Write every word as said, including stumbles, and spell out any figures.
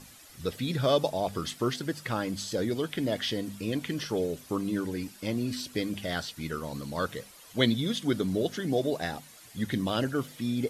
The FeedHub offers first-of-its-kind cellular connection and control for nearly any spin cast feeder on the market. When used with the Moultrie mobile app, you can monitor feed